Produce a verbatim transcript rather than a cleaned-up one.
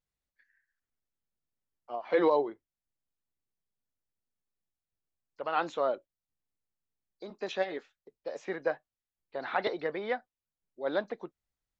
اه حلو قوي. طب انا عندي سؤال. انت شايف التاثير ده كان حاجه ايجابيه، ولا انت كنت